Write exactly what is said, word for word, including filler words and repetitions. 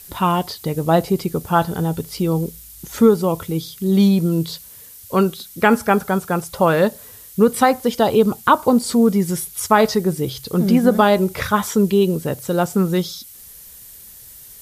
Part, der gewalttätige Part in einer Beziehung, fürsorglich, liebend und ganz, ganz, ganz, ganz toll. Nur zeigt sich da eben ab und zu dieses zweite Gesicht. Und mhm. diese beiden krassen Gegensätze lassen sich